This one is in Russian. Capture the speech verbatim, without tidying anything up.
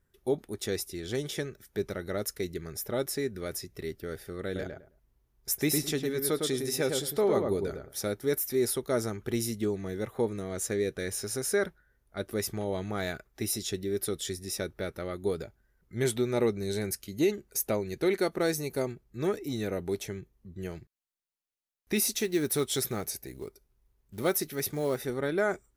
об участии женщин в Петроградской демонстрации двадцать третьего февраля. С тысяча девятьсот шестьдесят шестого года, в соответствии с указом Президиума Верховного Совета СССР от восьмого мая тысяча девятьсот шестьдесят пятого года, Международный женский день стал не только праздником, но и нерабочим днем. тысяча девятьсот шестнадцатый год. двадцать восьмого февраля